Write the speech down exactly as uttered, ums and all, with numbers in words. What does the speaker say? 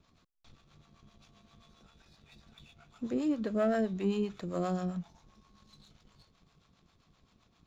би два би два